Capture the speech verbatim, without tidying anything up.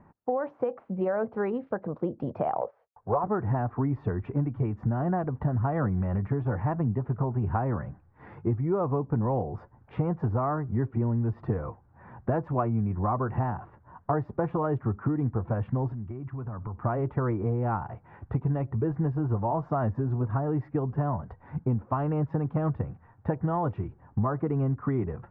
four six zero three for complete details. Robert Half research indicates nine out of ten hiring managers are having difficulty hiring. If you have open roles, chances are you're feeling this too. That's why you need Robert Half. Our specialized recruiting professionals engage with our proprietary A I to connect businesses of all sizes with highly skilled talent in finance and accounting, technology, marketing and creative,